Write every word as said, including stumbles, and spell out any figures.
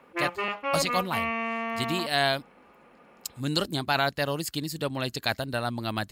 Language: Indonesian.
ojek online. Jadi uh, menurutnya para teroris kini sudah mulai cekatan dalam mengamati